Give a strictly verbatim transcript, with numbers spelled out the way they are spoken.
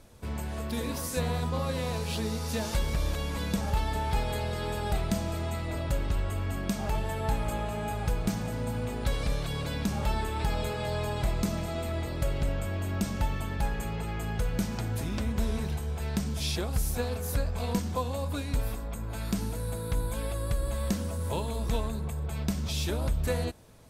Ти все моє життя. Ти мир, що серце оповив, огонь, що те